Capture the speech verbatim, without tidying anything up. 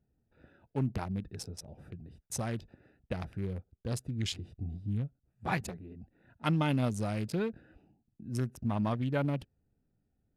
Und damit ist es auch, finde ich, Zeit dafür, dass die Geschichten hier weitergehen. An meiner Seite sitzt Mama wieder natürlich.